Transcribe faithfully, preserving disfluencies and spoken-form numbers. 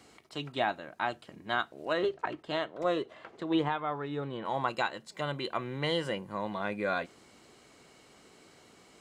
together. I cannot wait. I can't wait till we have our reunion. Oh my god, it's gonna be amazing. Oh my god.